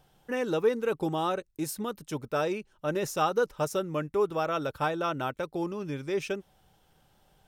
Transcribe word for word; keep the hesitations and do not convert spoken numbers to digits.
તેમણે લવેન્દ્ર કુમાર, ઇસ્મત ચુગતાઈ અને સાદત હસન મંટો દ્વારા લખાયેલા નાટકોનું નિર્દેશન